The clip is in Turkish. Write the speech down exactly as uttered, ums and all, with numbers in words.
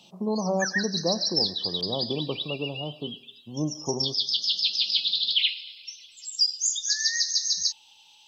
Aslında onun hayatında bir ders de olmuş oluyor. Yani benim başıma gelen her şeyin sorumlusu